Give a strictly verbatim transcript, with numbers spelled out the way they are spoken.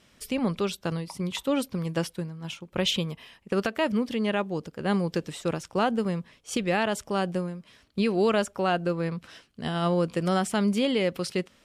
он тоже становится ничтожеством, недостойным нашего прощения. Это вот такая внутренняя работа, когда мы вот это все раскладываем, себя раскладываем, его раскладываем. Вот. Но на самом деле после